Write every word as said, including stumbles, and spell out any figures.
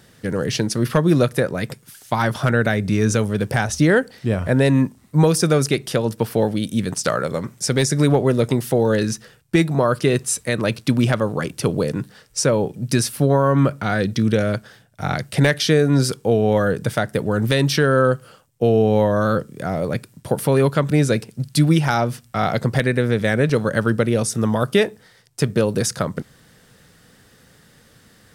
generation. So we've probably looked at like five hundred ideas over the past year. Yeah. And then most of those get killed before we even started them. So basically what we're looking for is big markets and like, do we have a right to win? So does Forum, uh, due to uh, connections or the fact that we're in venture or uh, like portfolio companies, like do we have uh, a competitive advantage over everybody else in the market to build this company?